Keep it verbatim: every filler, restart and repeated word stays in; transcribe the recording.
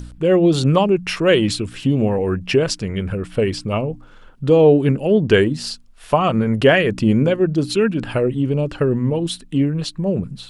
There was not a trace of humor or jesting in her face now, though in old days, fun and gaiety never deserted her even at her most earnest moments.